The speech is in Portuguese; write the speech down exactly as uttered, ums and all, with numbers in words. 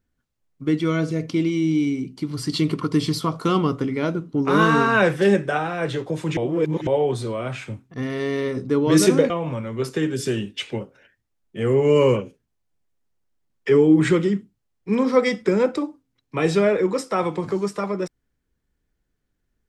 Bed Wars é aquele que você tinha que proteger sua cama, tá ligado? Com lã. Ah, é verdade. Eu confundi com o Walls, eu acho. É, The Walls Desse era. Battle, mano, eu gostei desse aí. Tipo, eu, eu joguei. Não joguei tanto, mas eu, eu gostava, porque eu gostava